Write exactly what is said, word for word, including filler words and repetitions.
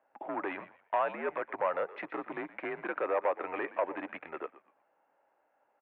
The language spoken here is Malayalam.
കൂടെയും ആലിയ ഭട്ടുമാണ് ചിത്രത്തിലെ കേന്ദ്ര കഥാപാത്രങ്ങളെ അവതരിപ്പിക്കുന്നത്.